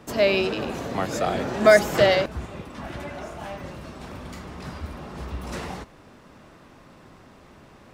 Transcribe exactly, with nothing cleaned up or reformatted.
Say Marseille. Marseille.